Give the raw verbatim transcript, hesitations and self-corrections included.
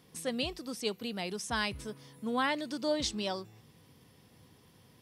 lançamento do seu primeiro site no ano de dois mil.